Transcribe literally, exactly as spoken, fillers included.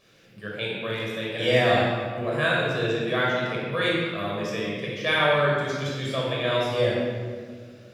Your brain is thinking and stuff, Yeah. but what happens is if you actually take a break, um, they say take a shower, just just do something else Yeah.